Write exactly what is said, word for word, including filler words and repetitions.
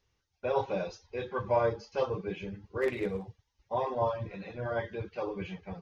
Belfast, it provides television, radio, online and interactive television content.